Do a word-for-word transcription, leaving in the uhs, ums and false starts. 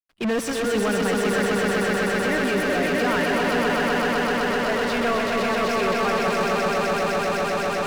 You know, this is really one of my favorite interviews that I've done. Did you know